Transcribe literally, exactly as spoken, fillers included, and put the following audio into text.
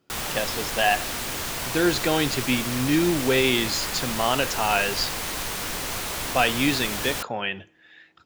podcast was that there's going to be new ways to monetize by using Bitcoin.